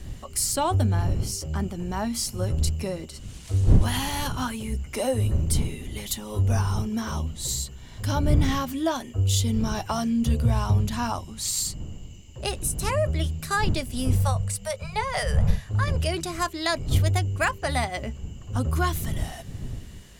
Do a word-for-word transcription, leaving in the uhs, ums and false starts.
Fox saw the mouse, and the mouse looked good. "Where are you going to, little brown mouse? Come and have lunch in my underground house." "It's terribly kind of you, Fox, but no, I'm going to have lunch with a Gruffalo." "A Gruffalo?